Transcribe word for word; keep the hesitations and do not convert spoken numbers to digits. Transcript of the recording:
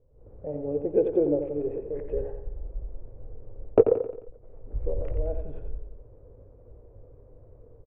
Anyway, I think that's good enough for me to hit right there. Drop my glasses.